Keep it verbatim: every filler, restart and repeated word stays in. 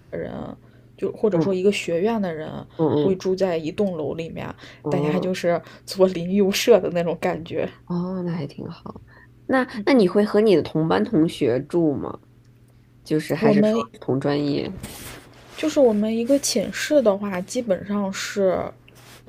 人，就或者说一个学院的人会住在一栋楼里面，嗯、大家就是做邻幼社的那种感觉。哦，那还挺好。那那你会和你的同班同学住吗？就是还是同专业？就是我们一个寝室的话，基本上是